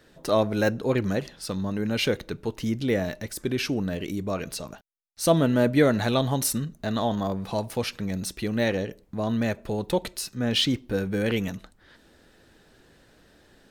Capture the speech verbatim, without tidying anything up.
av leddormer som han undersøkte på tidlige ekspedisjoner i Barentshavet. Sammen med Bjørn Helland Hansen, en annen av havforskningens pionerer, var han med på tokt med skipet Vøringen.